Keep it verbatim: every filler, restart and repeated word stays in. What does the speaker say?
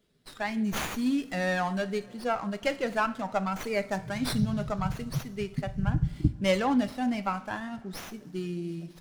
freine ici. Euh, on a des plusieurs, on a quelques arbres qui ont commencé à être atteints. Chez nous, on a commencé aussi des traitements. Mais là, on a fait un inventaire aussi des